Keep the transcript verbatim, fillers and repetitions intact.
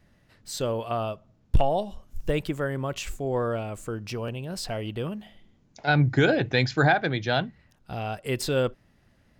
So, uh, Paul, thank you very much for uh, for joining us. How are you doing? I'm good. Thanks for having me, John. Uh, it's a